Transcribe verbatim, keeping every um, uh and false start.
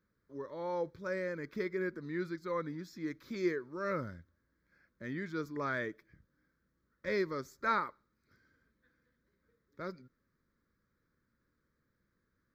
we're all playing and kicking it, the music's on, and you see a kid run. And you just like, Ava, stop. That's,